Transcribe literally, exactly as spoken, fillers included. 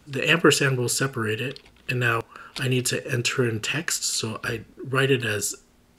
the ampersand will separate it. And now I need to enter in text. So I write it as